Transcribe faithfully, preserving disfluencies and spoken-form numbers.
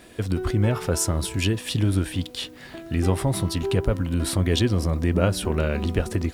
de primaire face à un sujet philosophique. Les enfants sont-ils capables de s'engager dans un débat sur la liberté d'expression ?